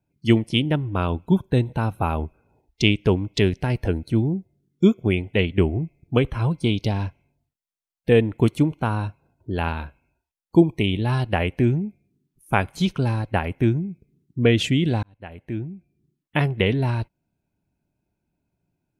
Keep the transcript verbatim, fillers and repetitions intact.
dùng chỉ năm màu guốc tên ta vào, trì tụng trừ tai thần chú, ước nguyện đầy đủ mới tháo dây ra. Tên của chúng ta là Cung Tỳ La Đại Tướng, Phạt Chiết La Đại Tướng, Mê Súy La Đại Tướng, An Để La.